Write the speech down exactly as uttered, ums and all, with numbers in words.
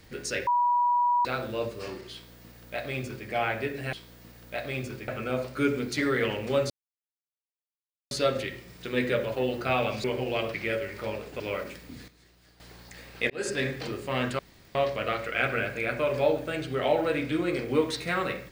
that say, I love those. That means that the guy didn't have, that means that they have enough good material on one subject to make up a whole column, do a whole lot together and call it the large. In listening to the fine talk by Doctor Abernathy, I thought of all the things we're already doing in Wilkes County